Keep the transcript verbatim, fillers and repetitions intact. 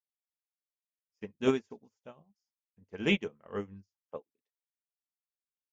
Saint Louis All Stars and Toledo Maroons folded.